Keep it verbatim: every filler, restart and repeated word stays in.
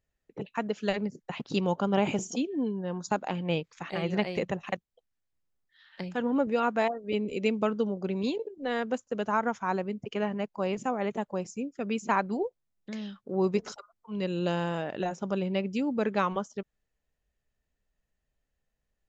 الحد في لجنة التحكيم، هو كان رايح الصين مسابقة هناك، فاحنا ايوه عايزينك ايوه تقتل حد. ايوه. فالمهم بيقع بقى بين ايدين برضو مجرمين، آه، بس بتعرف على بنت كده هناك كويسة وعيلتها كويسين فبيساعدوه، امم. وبيتخلصوا من ال- العصابة اللي هناك دي، وبرجع مصر.